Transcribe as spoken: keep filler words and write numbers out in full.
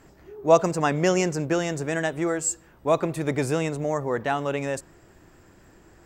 Welcome to my millions and billions of internet viewers. Welcome to the gazillions more who are downloading this.